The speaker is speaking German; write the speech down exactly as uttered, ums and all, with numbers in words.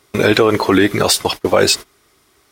älteren Kollegen erst noch beweisen.